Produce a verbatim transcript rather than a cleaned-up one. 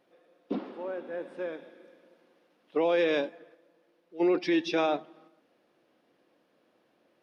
Dvoje dece, troje unučića,